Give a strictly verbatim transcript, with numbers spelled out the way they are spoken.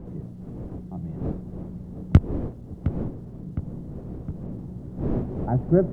Amen. Our scripture